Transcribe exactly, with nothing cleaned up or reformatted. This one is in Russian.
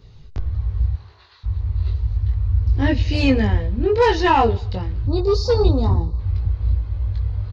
Афина, ну пожалуйста, не беси меня.